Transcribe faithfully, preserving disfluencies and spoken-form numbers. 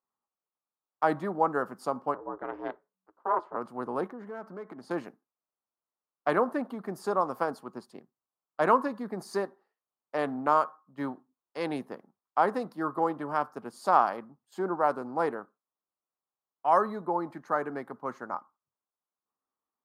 I do wonder if at some point we're going to hit the crossroads where the Lakers are going to have to make a decision. I don't think you can sit on the fence with this team. I don't think you can sit and not do anything. I think you're going to have to decide sooner rather than later, are you going to try to make a push or not?